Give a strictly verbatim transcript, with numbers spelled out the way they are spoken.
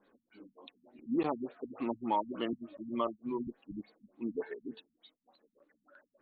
Wie heißt das noch mal, wenn sich jemand nur mit Gewichten unterhält?